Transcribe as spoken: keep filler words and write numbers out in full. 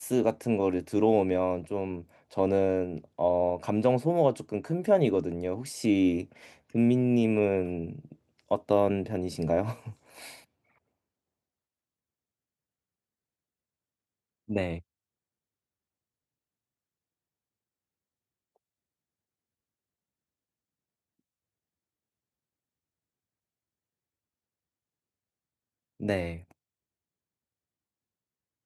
스 같은 거를 들어오면 좀 저는 어 감정 소모가 쪼끔 큰 편이거든요. 혹시 은민님은 어떤 편이신가요? 네. 네.